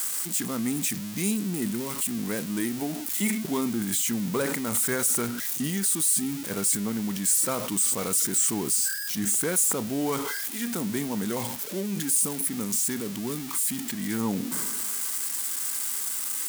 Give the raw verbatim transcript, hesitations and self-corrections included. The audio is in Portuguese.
definitivamente bem melhor que um Red Label, e quando existia um Black na festa, isso sim era sinônimo de status para as pessoas, de festa boa e de também uma melhor condição financeira do anfitrião.